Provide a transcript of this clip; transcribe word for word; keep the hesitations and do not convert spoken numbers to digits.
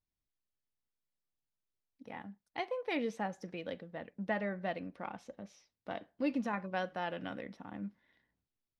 Yeah. I think there just has to be like a vet better vetting process, but we can talk about that another time.